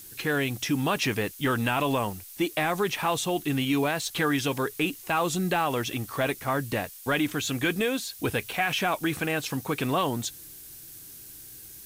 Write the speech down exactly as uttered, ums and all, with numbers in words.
carrying too much of it, you're not alone. The average household in the U S carries over eight thousand dollars in credit card debt. Ready for some good news? With a cash-out refinance from Quicken Loans,